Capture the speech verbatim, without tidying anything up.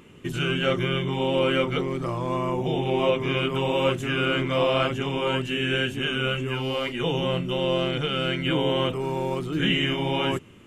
一直要个过要个大我个多全啊就接线用用多很有多自由。